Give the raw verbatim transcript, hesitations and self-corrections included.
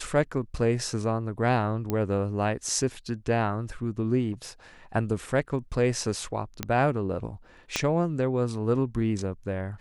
freckled places on the ground where the light sifted down through the leaves, and the freckled places swapped about a little, showing there was a little breeze up there.